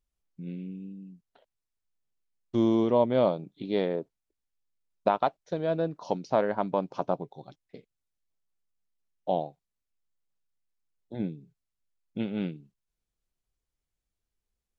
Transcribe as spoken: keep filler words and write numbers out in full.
음, 그러면 이게 나 같으면은 검사를 한번 받아볼 것 같아. 어, 음, 음, 음,